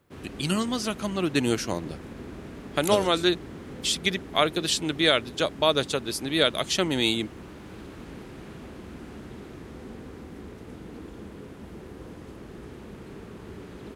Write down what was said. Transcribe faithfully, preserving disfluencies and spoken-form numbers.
İnanılmaz rakamlar ödeniyor şu anda. Hani normalde evet. işte gidip arkadaşınla bir yerde, Bağdat Caddesi'nde bir yerde akşam yemeği yiyeyim.